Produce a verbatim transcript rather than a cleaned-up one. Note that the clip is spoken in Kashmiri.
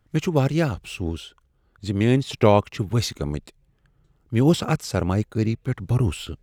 مےٚ چھ واریاہ افسوس ز میٲنۍ سٹاک چھ ؤستھ گٔمٕتۍ۔ مےٚ اوس اتھ سرمایہ کٲری پیٹھ بھروسہٕ۔